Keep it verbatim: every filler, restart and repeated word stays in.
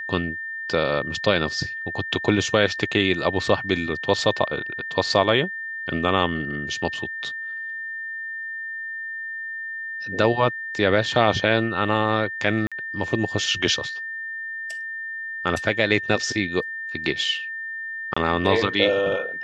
كنت آه، مش طايق نفسي، وكنت كل شويه اشتكي لابو صاحبي اللي اتوسط اتوصى عليا ان انا م- مش مبسوط. دوت يا باشا عشان انا كان المفروض ما اخشش جيش اصلا. انا فجاه لقيت نفسي جو- في الجيش. انا ليه انت نظري